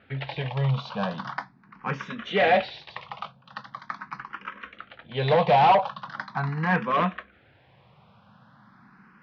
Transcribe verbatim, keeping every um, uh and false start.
to RuneScape. I suggest you log out and never